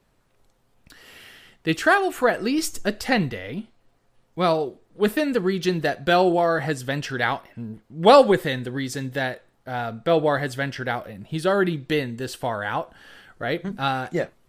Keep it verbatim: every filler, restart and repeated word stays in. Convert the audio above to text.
They travel for at least a ten-day, well, within the region that Belwar has ventured out in, well within the reason that uh, Belwar has ventured out in. He's already been this far out, right? Mm-hmm. Uh, yeah.